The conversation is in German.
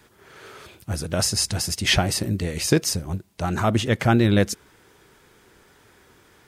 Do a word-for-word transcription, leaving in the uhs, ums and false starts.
Also das ist, das ist die Scheiße, in der ich sitze. Und dann habe ich erkannt in den letzten